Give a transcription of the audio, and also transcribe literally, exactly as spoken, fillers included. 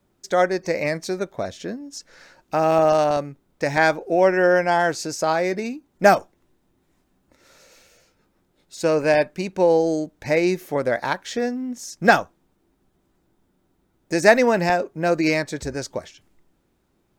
started to answer the questions. Um, to have order in our society? No. So that people pay for their actions? No. Does anyone have, know the answer to this question?